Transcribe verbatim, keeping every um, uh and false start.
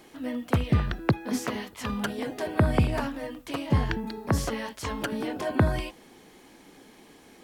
Mentira, no seas chamullento, no digas mentira. No seas chamullento, no digas.